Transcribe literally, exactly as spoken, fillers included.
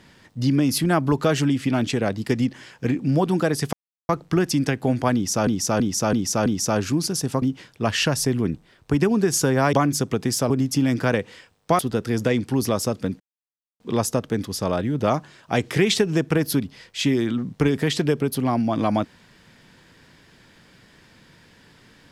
dimensiunea blocajului financiar, adică din modul în care se fac plăți între companii, s-a, s-a, s-a, s-a, s-a ajuns să se facă la șase luni. Păi de unde să ai bani să plătești salariul, condițiile în care patru sute trebuie să dai în plus la stat pentru la stat pentru salariu, da? Ai creștere de prețuri și pre, creștere de prețuri la, la